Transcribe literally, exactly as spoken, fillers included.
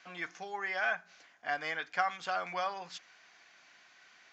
euphoria, and then it comes home well.